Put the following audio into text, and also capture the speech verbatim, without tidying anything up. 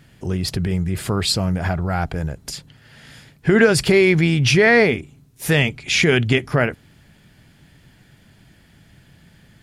least to being the first song that had rap in it. Who does K V J think should get credit?